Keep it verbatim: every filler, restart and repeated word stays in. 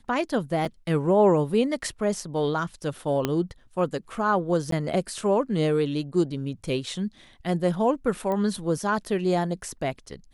spite of that, a roar of inexpressible laughter followed, for the crow was an extraordinarily good imitation, and the whole performance was utterly unexpected.